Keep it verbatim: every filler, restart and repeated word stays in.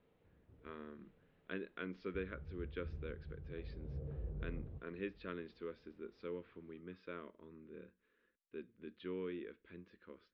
Um, and and so they had to adjust their expectations. And and his challenge to us is that so often we miss out on the the the joy of Pentecost